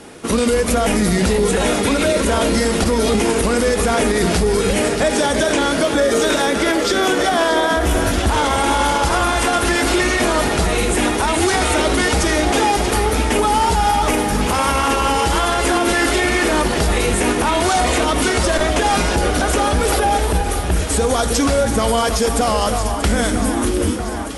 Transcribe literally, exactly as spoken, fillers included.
Wanna better be good, wanna better give good, wanna better live good. Hey, Jaja can't go place it like him children. Ah, that be clean up, and ways have been changed. Whoa, ah, that be clean up, and ways have been changed. That's what we say. So watch your words and watch your thoughts.